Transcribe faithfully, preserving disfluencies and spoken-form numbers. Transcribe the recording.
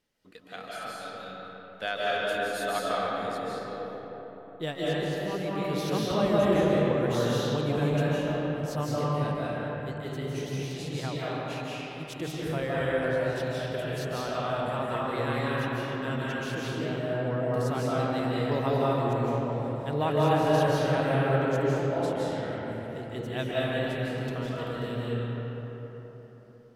Get past that led to Stockholm. Yeah, it's funny because some players get worse when you bench them, and some get better. It, it's interesting to see how each, each different player has a different style and how they react to the manager's system or deciding that they will have a lot. And Lacazette has certainly had a reduced result this year. It's evident in the time that he did.